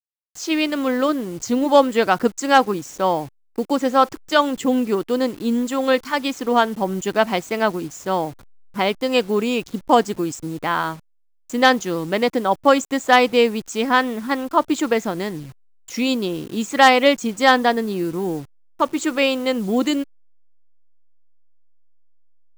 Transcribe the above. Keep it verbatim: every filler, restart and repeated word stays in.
시위는 물론 증오범죄가 급증하고 있어 곳곳에서 특정 종교 또는 인종을 타깃으로 한 범죄가 발생하고 있어 갈등의 골이 깊어지고 있습니다. 지난주 맨해튼 어퍼이스트 사이드에 위치한 한 커피숍에서는 주인이 이스라엘을 지지한다는 이유로 커피숍에 있는 모든